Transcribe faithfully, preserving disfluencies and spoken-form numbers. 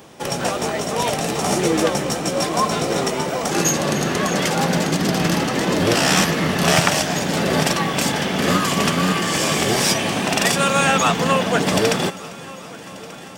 Hay que lo puesto.